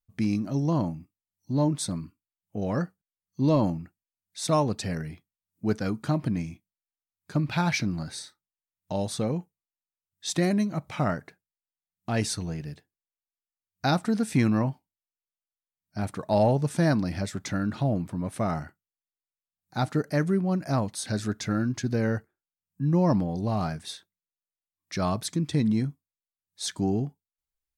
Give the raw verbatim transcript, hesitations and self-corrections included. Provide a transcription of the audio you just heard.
being alone, lonesome, or lone, solitary, without company, compassionless. Also, standing apart, isolated. After the funeral, after all the family has returned home from afar, after everyone else has returned to their normal lives, jobs continue, school,